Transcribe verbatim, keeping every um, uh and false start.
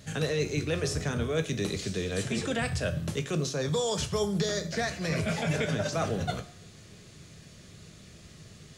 And it, it limits the kind of work he, do, he could do, you know. He's a good actor. He couldn't say, "Vorsprung, Dirk, check me." It's that one.